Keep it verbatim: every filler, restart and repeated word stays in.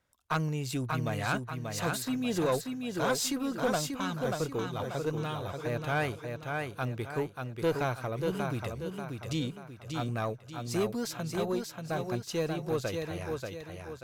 आंनि जिउ बीमाया सावस्रि मिरुआव गासिबो गोनां फाहामथायफोरखौ लाफागोन ना लाफायाथाय आं बेखौ रोखा खालामनो लुबैदों दि आंनाव जेबो सानथावै रांखान्थियारि बजाय थाया।